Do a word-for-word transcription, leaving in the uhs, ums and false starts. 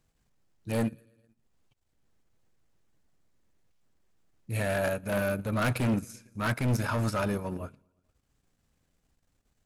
لان يا ده ده معاه كنز، معاه كنز يحافظ عليه والله.